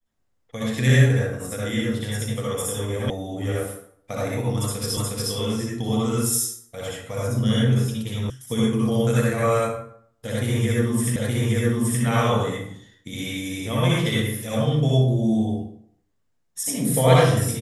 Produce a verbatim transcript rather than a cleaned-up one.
Pode crer, cara, não sabia, não tinha essa informação. Eu já falei com algumas pessoas, pessoas e todas, acho que quase unânime, assim, que não foi por conta daquela, daquele enredo, no fi- daquele enredo no final. E, e realmente é um pouco, sim, foge, assim,